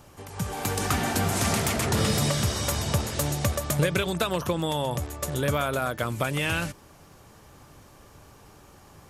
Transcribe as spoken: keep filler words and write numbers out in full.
Le preguntamos cómo le va la campaña.